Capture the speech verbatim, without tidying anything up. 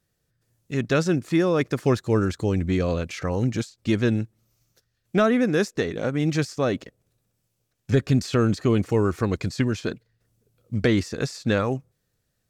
it doesn't feel like the fourth quarter is going to be all that strong, just given not even this data. I mean, just like the concerns going forward from a consumer basis. Now,